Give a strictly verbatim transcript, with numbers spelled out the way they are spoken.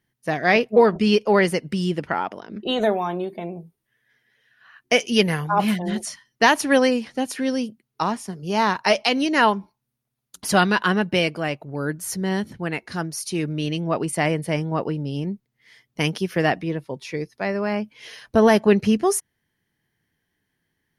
Is that right? Yeah. Or be, or is it be the problem? Either one. You can, it, you know, option. man, that's, that's really, that's really awesome. Yeah. I, and you know, so I'm a, I'm a big like wordsmith when it comes to meaning what we say and saying what we mean. Thank you for that beautiful truth, by the way. But like when people